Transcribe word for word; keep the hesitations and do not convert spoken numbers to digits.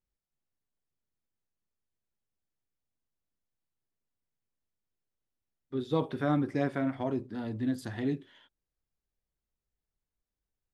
بالظبط، فعلا بتلاقي فعلا حوار الدنيا اتسهلت.